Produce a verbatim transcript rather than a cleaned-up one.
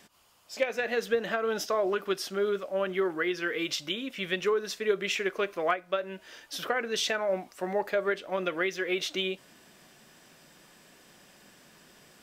So guys, that has been how to install Liquid Smooth on your Razer H D. If you've enjoyed this video, be sure to click the like button. Subscribe to this channel for more coverage on the Razer H D.